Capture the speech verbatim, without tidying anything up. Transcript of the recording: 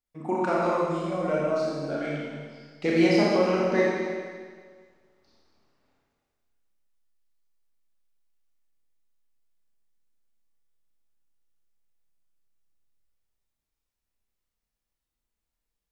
inculcando a los niños a hablar una segunda lengua. ¿Qué piensas tú al respecto?